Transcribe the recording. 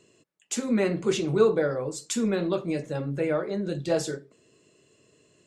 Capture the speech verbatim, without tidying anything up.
Two men pushing wheelbarrows, two men looking at them, they are in the desert.